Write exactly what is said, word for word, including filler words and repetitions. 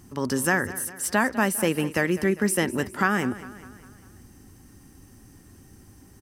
Desserts. Start by saving thirty-three percent with Prime.